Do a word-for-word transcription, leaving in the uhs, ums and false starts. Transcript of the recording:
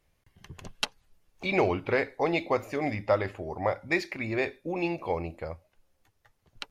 Inoltre, ogni equazione di tale forma descrive un'inconica.